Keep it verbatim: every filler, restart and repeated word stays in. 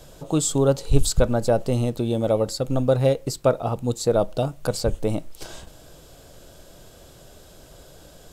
कोई सूरत हिफ्ज़ करना चाहते हैं तो ये मेरा व्हाट्सअप नंबर है, इस पर आप मुझसे रब्ता कर सकते हैं।